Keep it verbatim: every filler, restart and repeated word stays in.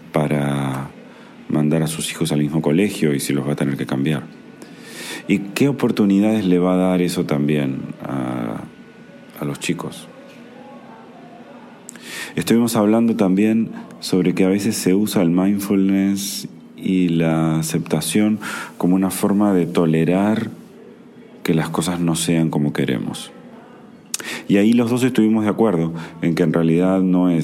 para mandar a sus hijos al mismo colegio y si los va a tener que cambiar. ¿Y qué oportunidades le va a dar eso también a, a los chicos? Estuvimos hablando también sobre que a veces se usa el mindfulness y la aceptación como una forma de tolerar que las cosas no sean como queremos. Y ahí los dos estuvimos de acuerdo en que en realidad no es